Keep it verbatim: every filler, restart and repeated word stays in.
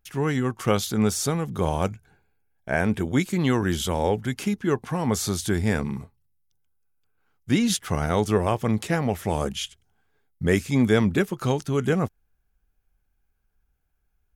destroy your trust in the Son of God and to weaken your resolve to keep your promises to Him. These trials are often camouflaged, making them difficult to identify.